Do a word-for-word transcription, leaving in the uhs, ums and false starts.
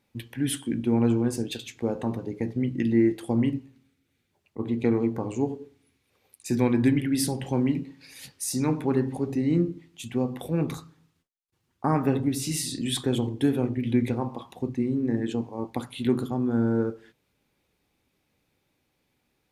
De plus que dans la journée, ça veut dire que tu peux atteindre les quatre mille, les trois mille calories par jour. C'est dans les deux mille huit cents trois mille. Sinon, pour les protéines, tu dois prendre un virgule six jusqu'à genre deux virgule deux grammes par protéine, genre euh, par kilogramme. euh,